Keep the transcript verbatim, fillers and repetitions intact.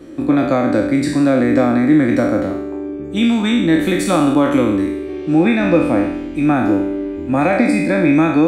అనుకున్న కారు దక్కించుకుందా లేదా అనేది మిగతా కథ. ఈ మూవీ నెట్ఫ్లిక్స్లో అందుబాటులో ఉంది. Movie number five, Imago. Marathi చిత్రం ఇమాగో